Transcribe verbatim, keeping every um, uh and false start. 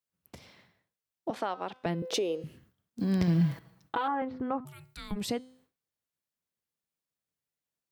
og það var Benzene. Mm. Aðeins nokkrum dögum seinna